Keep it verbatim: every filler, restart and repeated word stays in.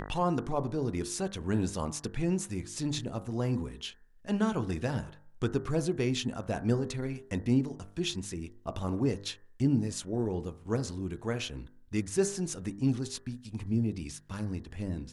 upon the probability of such a renaissance depends the extension of the language. And not only that, but the preservation of that military and naval efficiency upon which, in this world of resolute aggression, the existence of the English-speaking communities finally depends.